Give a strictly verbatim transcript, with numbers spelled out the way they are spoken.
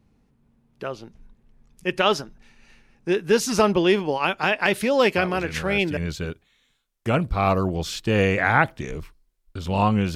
Doesn't. It doesn't. This is unbelievable. I, I, I feel like that I'm on a train. That is it. Gunpowder will stay active as long as